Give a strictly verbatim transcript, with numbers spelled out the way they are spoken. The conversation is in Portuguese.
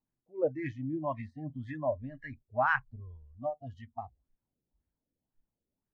circula desde mil novecentos e noventa e quatro. Notas de papo.